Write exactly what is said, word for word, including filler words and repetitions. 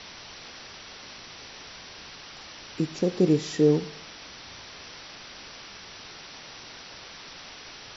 И че ты решил?